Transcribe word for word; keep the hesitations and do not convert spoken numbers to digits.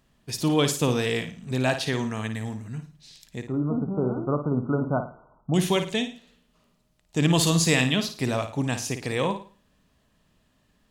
estuvo esto de, del H uno N uno, ¿no? Eh, tuvimos uh-huh. este brote de influenza muy fuerte. Tenemos once años que la vacuna se creó.